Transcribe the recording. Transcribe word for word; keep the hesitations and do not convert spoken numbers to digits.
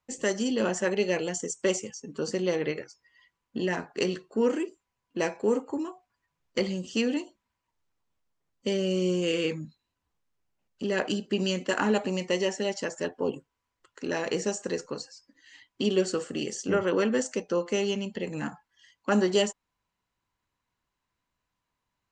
Está allí, le vas a agregar las especias. Entonces le agregas la, el curry, la cúrcuma, el jengibre eh, la, y pimienta. Ah, la pimienta ya se la echaste al pollo. La, esas tres cosas. Y lo sofríes. Lo revuelves que todo quede bien impregnado. Cuando ya